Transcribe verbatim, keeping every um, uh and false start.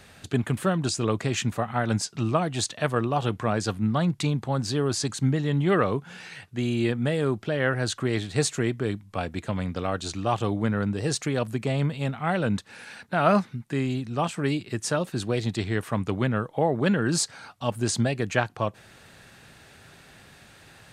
has been confirmed as the location for Ireland's largest ever lotto prize of nineteen point oh six million euro. The Mayo player has created history by becoming the largest lotto winner in the history of the game in Ireland. Now, the lottery itself is waiting to hear from the winner or winners of this mega jackpot.